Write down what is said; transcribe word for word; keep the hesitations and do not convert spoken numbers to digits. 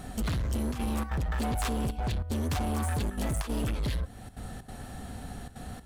You hear, you see, you taste, and you see.